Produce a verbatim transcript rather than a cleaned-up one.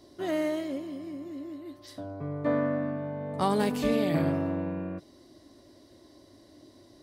All I care